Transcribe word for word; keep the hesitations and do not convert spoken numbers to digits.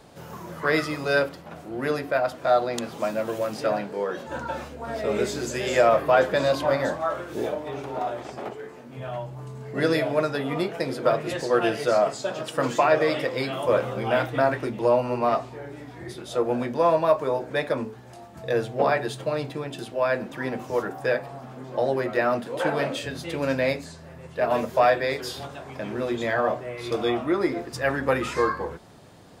Crazy lift, really fast paddling is my number one selling board. So this is the uh, five pin S-Winger. Really, one of the unique things about this board is uh, it's from five eight to eight foot. We mathematically blow them up. So, so when we blow them up, we'll make them as wide as twenty-two inches wide and three and a quarter thick, all the way down to two inches, two and an eighth, down to five eighths, and really narrow. So they really, it's everybody's shortboard.